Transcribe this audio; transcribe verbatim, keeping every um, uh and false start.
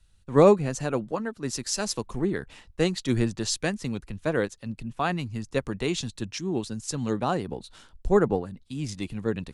The rogue has had a wonderfully successful career thanks to his dispensing with Confederates and confining his depredations to jewels and similar valuables, portable and easy to convert into